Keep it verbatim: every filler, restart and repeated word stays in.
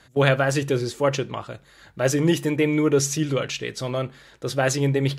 Woher weiß ich, dass ich Fortschritt mache? Weiß ich nicht, indem nur das Ziel dort steht, sondern das weiß ich, indem ich